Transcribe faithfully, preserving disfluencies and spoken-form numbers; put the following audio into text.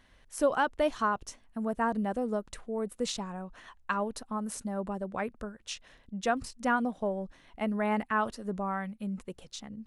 So up they hopped, and without another look towards the shadow, out on the snow by the white birch, jumped down the hole, and ran out of the barn into the kitchen.